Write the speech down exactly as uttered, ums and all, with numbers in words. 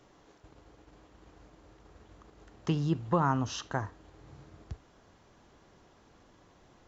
ты ебанушка